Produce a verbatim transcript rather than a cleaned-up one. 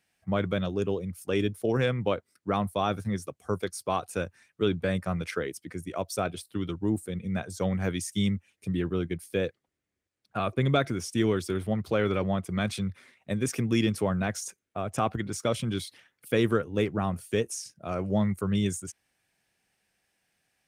might have been a little inflated for him, but round five, I think, is the perfect spot to really bank on the traits because the upside just through the roof, and in that zone heavy scheme can be a really good fit. Uh, thinking back to the Steelers, there's one player that I wanted to mention, and this can lead into our next uh, topic of discussion, just favorite late round fits. Uh, one for me is the